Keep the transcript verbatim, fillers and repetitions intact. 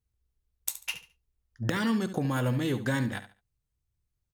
Dano me kumalo me Uganda